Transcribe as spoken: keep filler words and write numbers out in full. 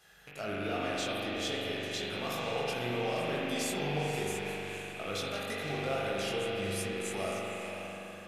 שאל למה ישבתי בשקט, כשכמה חברות שאני מעורב בהן גייסו המון כסף, אבל שתקתי כמו דג על שווי גיוסים מופרז.